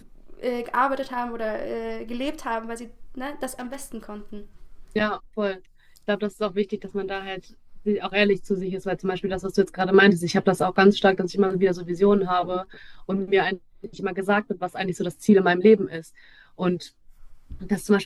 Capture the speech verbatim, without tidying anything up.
äh, gearbeitet haben oder äh, gelebt haben, weil sie ne, das am besten konnten. Ja, voll. Ich glaube, das ist auch wichtig, dass man da halt auch ehrlich zu sich ist, weil zum Beispiel das, was du jetzt gerade meintest, ich habe das auch ganz stark, dass ich immer wieder so Visionen habe und mir eigentlich immer gesagt wird, was eigentlich so das Ziel in meinem Leben ist. Und das zum Beispiel